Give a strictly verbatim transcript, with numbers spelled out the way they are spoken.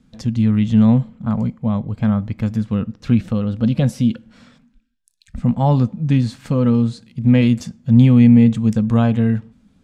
to the original. Uh, we, well, we cannot because these were three photos, but you can see from all of these photos, it made a new image with a brighter